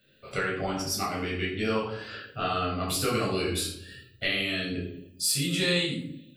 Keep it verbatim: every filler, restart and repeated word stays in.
thirty points, it's not going to be a big deal. Um, I'm still going to lose. And C J,